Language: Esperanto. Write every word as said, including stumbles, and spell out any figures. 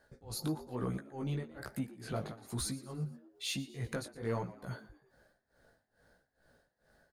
Post du horoj oni ne praktikis la transfuzion, ŝi estas pereonta.